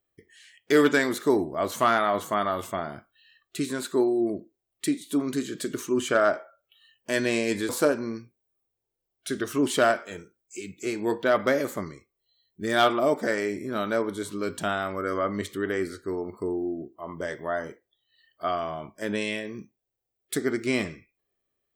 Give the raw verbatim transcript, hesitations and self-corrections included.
Everything was cool. I was fine. I was fine. I was fine. Teaching school, teach student teacher took the flu shot, and then just sudden took the flu shot, and it, it worked out bad for me. Then I was like, okay, you know, that was just a little time, whatever. I missed three days of school. I'm cool. I'm back right. Um, and then took it again.